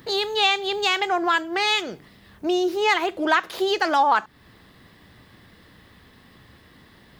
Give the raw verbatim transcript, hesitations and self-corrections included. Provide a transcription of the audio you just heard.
ยิ้มแย้มยิ้มแย้มเป็นวันๆแม่งมีเหี้ยอะไรให้กูรับขี้ตลอด